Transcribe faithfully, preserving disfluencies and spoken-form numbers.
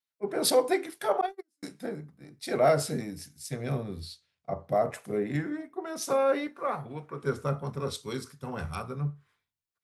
O pessoal tem que ficar mais tem tirar esse ser menos apático aí e começar a ir para rua protestar contra as coisas que estão errada, não?